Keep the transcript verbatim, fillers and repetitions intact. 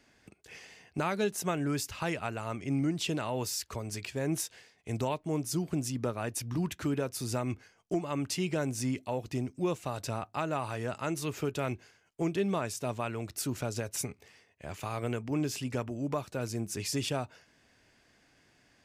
Nagelsmann löst High-Alarm in München aus. Konsequenz: In Dortmund suchen sie bereits Blutköder zusammen, um am Tegernsee auch den Urvater aller Haie anzufüttern und in Meisterwallung zu versetzen. Erfahrene Bundesliga-Beobachter sind sich sicher,